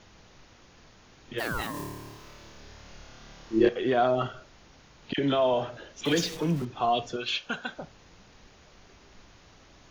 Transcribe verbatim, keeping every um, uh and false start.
Ja. Ja, ja. Genau. So richtig unsympathisch.